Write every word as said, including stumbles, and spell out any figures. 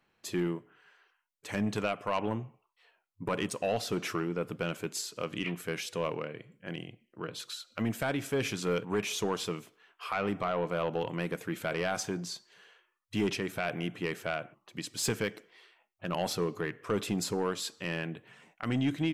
to tend to that problem. But it's also true that the benefits of eating fish still outweigh any risks. I mean, fatty fish is a rich source of highly bioavailable omega three fatty acids, D H A fat and E P A fat to be specific, and also a great protein source. And I mean, you can eat